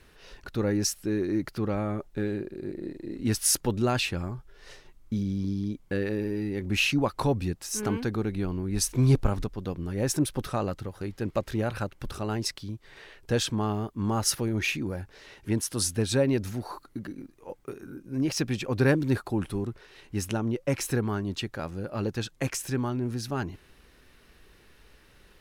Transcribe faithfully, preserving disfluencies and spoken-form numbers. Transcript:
która jest, która jest z Podlasia i jakby siła kobiet z tamtego regionu jest nieprawdopodobna. Ja jestem z Podhala trochę i ten patriarchat podhalański też ma, ma swoją siłę, więc to zderzenie dwóch, nie chcę powiedzieć odrębnych kultur, jest dla mnie ekstremalnie ciekawe, ale też ekstremalnym wyzwaniem.